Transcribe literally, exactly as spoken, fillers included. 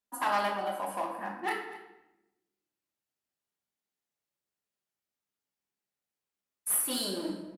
Sala levando a fofoca. Sim.